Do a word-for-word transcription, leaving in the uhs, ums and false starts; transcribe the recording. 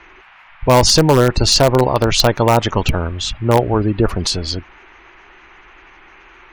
While similar to several other psychological terms, noteworthy differences